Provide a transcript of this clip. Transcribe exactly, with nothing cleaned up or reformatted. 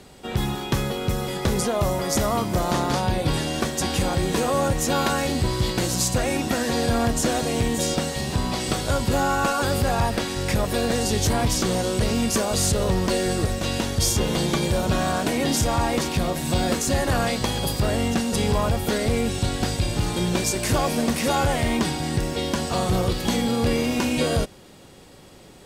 Though it's not right to carry your time as a statement or to beat. A path that covers the tracks that leads us so new. See the man inside, covered tonight. A friend you wanna free. And there's a coffin calling. I hope you read.